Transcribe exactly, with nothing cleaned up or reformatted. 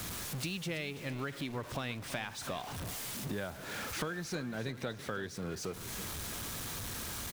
D J and Ricky were playing fast golf. Yeah. Ferguson, I think Doug Ferguson is a